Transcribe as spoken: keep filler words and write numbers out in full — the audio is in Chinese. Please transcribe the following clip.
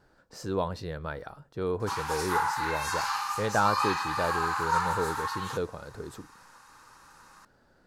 失望性的卖压，就会显得有点失望这样。因为大家最期待就是说能不能会有一个新车款的推出。